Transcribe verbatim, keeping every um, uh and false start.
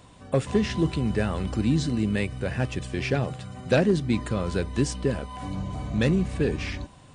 A fish looking down could easily make the hatchetfish out. That is because at this depth, many fish